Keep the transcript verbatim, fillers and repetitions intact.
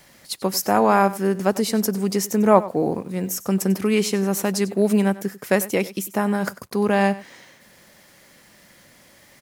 Powstała w dwa tysiące dwudziestym roku, więc koncentruje się w zasadzie głównie na tych kwestiach i stanach, które